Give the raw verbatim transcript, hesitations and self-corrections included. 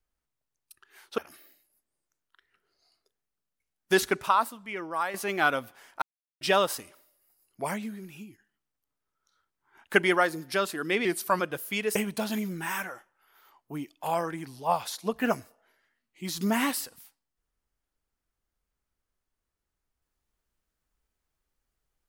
So this could possibly be arising out of, out of jealousy. Why are you even here? Could be arising from jealousy, or maybe it's from a defeatist. It doesn't even matter. We already lost. Look at him. He's massive.